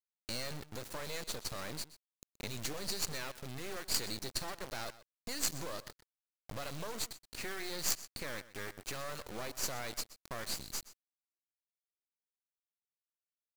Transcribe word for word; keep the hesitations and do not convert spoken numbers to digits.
and the Financial Times, and he joins us now from New York City to talk about his book about a most curious character, John Whitesides Parsons.